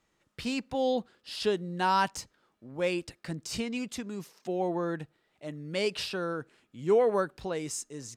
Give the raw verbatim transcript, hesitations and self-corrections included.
People should not wait. Continue to move forward and make sure your workplace is